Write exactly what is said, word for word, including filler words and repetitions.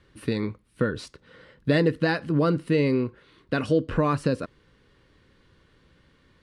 thing first. Then if that one thing, that whole process